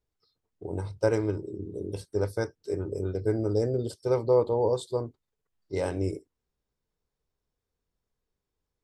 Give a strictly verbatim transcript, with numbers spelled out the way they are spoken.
ونحترم ال- ال- الاختلافات ال- اللي بيننا، لأن الاختلاف دوت هو أصلا يعني